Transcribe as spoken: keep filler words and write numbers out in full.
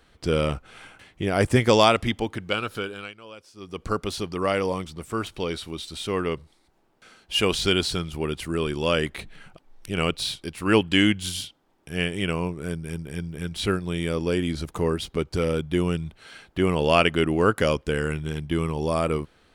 Uh, you know, I think a lot of people could benefit, and I know that's the, the purpose of the ride-alongs in the first place, was to sort of show citizens what it's really like. You know, it's it's real dudes, and you know, and and and, and certainly uh, ladies, of course, but uh, doing doing a lot of good work out there, and, and doing a lot of